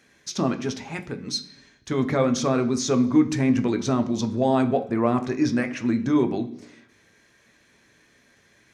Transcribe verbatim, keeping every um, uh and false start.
This time it just happens to have coincided with some good tangible examples of why what they're after isn't actually doable.